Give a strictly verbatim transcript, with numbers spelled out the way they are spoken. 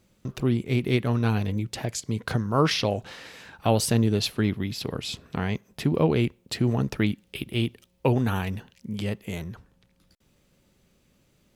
three eight eight oh nine and you text me commercial, I will send you this free resource. All right. two oh eight, two one three, eight eight oh nine. Get in.